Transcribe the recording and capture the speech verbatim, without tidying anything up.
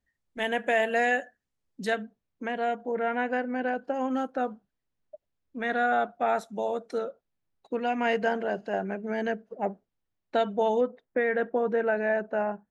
मैंने पहले, जब मेरा पुराना घर में रहता हूँ ना, तब मेरा पास बहुत खुला मैदान रहता है। मैं मैंने अब तब बहुत पेड़ पौधे लगाया था।